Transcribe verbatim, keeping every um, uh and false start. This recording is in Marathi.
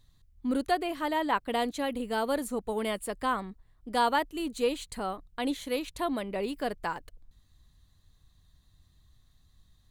मृतदेहाला लाकडांच्या ढिगावर झोपवण्याचं काम गावातली ज्येष्ठ आणि श्रेष्ठ मंडळी करतात.